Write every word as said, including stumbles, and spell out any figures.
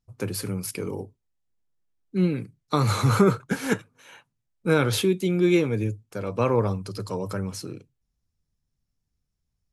あったりするんですけど、うん。あのだからシューティングゲームで言ったらバロラントとかわかります？